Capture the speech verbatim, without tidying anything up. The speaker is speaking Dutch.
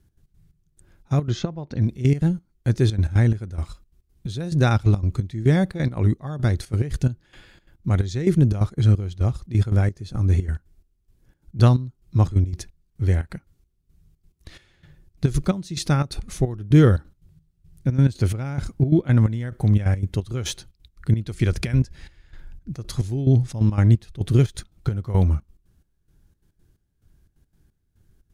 Houd de Sabbat in ere, het is een heilige dag. Zes dagen lang kunt u werken en al uw arbeid verrichten, maar de zevende dag is een rustdag die gewijd is aan de Heer. Dan mag u niet werken. De vakantie staat voor de deur. En dan is de vraag, hoe en wanneer kom jij tot rust? Ik weet niet of je dat kent, dat gevoel van maar niet tot rust kunnen komen.